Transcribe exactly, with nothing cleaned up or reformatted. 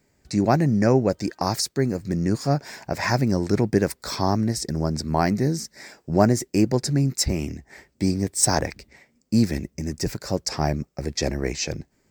Do you want to know what the offspring of menucha, of having a little bit of calmness in one's mind is? One is able to maintain being a tzaddik, even in a difficult time of a generation.